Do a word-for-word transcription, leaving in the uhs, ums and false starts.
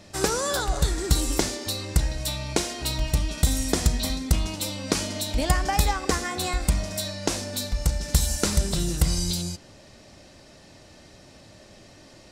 Dilambai dong tangannya.